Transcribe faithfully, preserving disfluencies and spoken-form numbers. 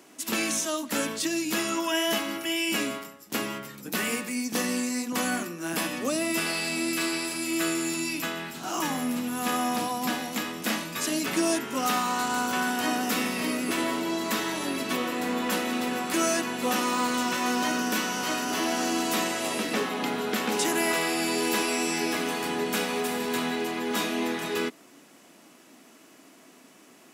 Be so good to you and me, but maybe they ain't learned that way. Oh no, say goodbye, goodbye today.